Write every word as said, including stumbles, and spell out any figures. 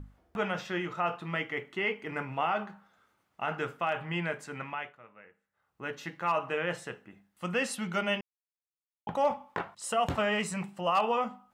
I'm gonna show you how to make a cake in a mug under five minutes in the microwave. Let's check out the recipe. For this we're gonna need cocoa, self-raising flour,